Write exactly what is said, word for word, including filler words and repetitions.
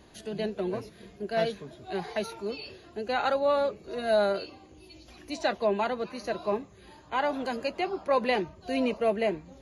student tongo engkai high school engkai aro teacher kom aro teacher kom aro engkai tebo problem tuini problem